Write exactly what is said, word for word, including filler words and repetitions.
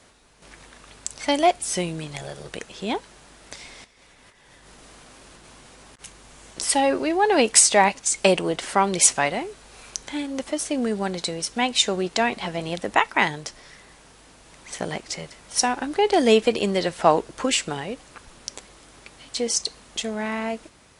So let's zoom in a little bit here. So we want to extract Edward from this photo, and the first thing we want to do is make sure we don't have any of the background selected. So I'm going to leave it in the default push mode. Just drag